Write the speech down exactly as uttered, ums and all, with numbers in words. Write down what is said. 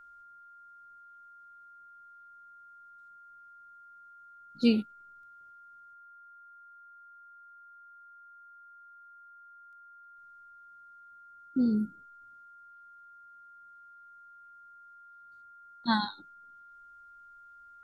जी। हम्म। हाँ।